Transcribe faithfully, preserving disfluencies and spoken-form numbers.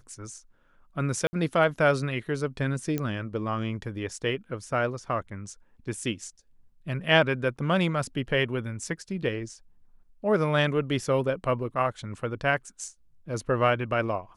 Texas, on the seventy-five thousand acres of Tennessee land belonging to the estate of Silas Hawkins, deceased, and added that the money must be paid within sixty days, or the land would be sold at public auction for the taxes, as provided by law.